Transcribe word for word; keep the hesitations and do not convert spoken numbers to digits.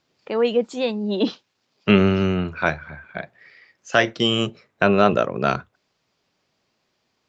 給我一个建議。うーん、はいはいはい。最近、あの、なんだろうな。